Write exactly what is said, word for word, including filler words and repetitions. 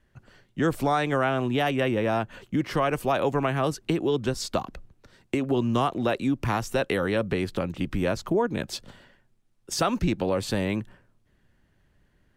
You're flying around, yeah, yeah, yeah, yeah. You try to fly over my house, it will just stop. It will not let you pass that area based on G P S coordinates. Some people are saying,